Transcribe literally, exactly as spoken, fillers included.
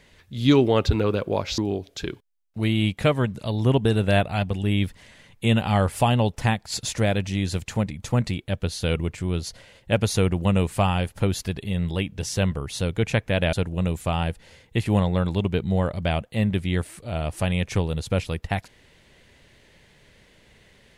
you'll want to know that wash rule too. We covered a little bit of that, I believe, in our final tax strategies of twenty twenty episode, which was episode one oh five, posted in late December. So go check that out, episode one oh five, if you want to learn a little bit more about end-of-year uh, financial and especially tax.